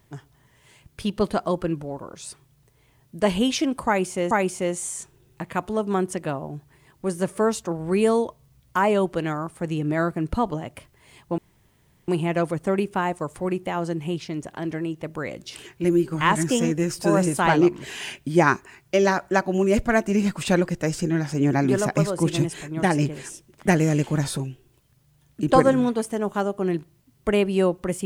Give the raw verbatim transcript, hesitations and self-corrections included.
people to open borders. The Haitian crisis, crisis a couple of months ago was the first real eye-opener for the American public when we had over thirty-five or forty thousand Haitians underneath the bridge. Let me go ahead and say this to the Hispanic. Ya, la, la comunidad hispana tiene que escuchar lo que está diciendo la señora Luisa. Yo lo puedo Escuchen. decir en español, dale, si dale, dale, corazón. Y Todo perdón. el mundo está enojado con el previo presidente